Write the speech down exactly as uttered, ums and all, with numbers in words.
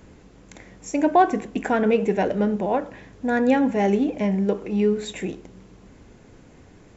Singapore Economic Development Board Nanyang Valley and Loke Yew Street